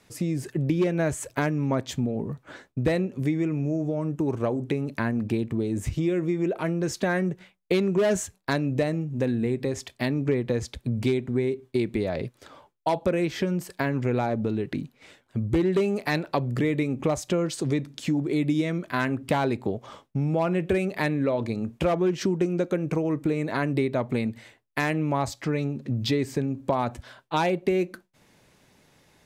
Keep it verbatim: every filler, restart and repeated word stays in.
D N S and much more. Then we will move on to routing and gateways. Here we will understand ingress and then the latest and greatest gateway A P I. Operations and reliability. Building and upgrading clusters with KubeADM and Calico. Monitoring and logging. Troubleshooting the control plane and data plane. And mastering JSON path. I take